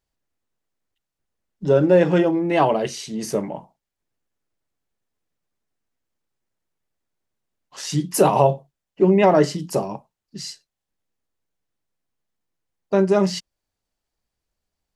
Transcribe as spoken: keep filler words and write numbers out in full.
人类会用尿来洗什么？洗澡，用尿来洗澡，洗但这样洗